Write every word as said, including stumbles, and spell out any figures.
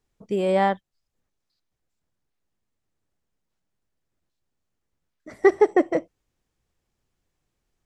होती है यार।